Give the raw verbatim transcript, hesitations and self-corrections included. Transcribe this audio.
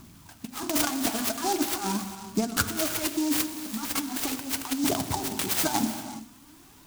Die allgemeine Gefahr der Nachrichten macht eine Fake News eigentlich auch positiv sein.